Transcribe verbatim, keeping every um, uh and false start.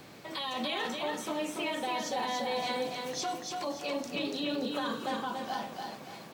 Är det? Och som vi ser där så är det en tjock och en ljumpa.